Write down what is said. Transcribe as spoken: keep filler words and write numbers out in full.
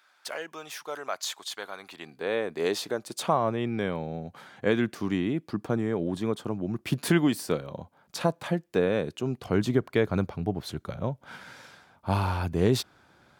짧은 휴가를 마치고 집에 가는 길인데 네 시간째 차 안에 있네요. 애들 둘이 불판 위에 오징어처럼 몸을 비틀고 있어요. 차 탈 때 좀 덜 지겹게 가는 방법 없을까요? 아, 네 시...